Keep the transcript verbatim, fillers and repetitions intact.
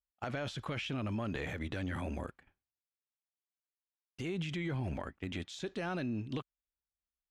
I've asked the question on a Monday, have you done your homework? Did you do your homework? Did you sit down and look